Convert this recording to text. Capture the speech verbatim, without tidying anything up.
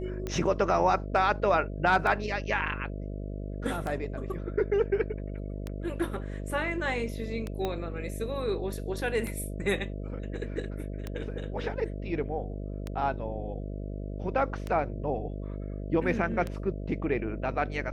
仕事が終わった後はラザニアやー関西弁なんですよ。なんか冴えない主人公なのにすごいお し, おしゃれですね。おしゃれっていうよりもあの子だくさんの嫁さんが作ってくれるラザニアが